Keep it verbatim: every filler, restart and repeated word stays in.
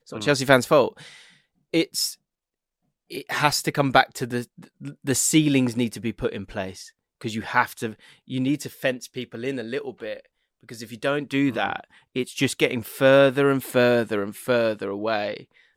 It's not mm. Chelsea fans' fault. It's it has to come back to the the ceilings need to be put in place, because you have to you need to fence people in a little bit, because if you don't do that, it's just getting further and further and further away.